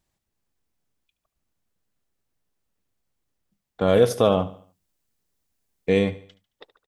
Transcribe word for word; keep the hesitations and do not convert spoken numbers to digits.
انت يا اسطى. ايه؟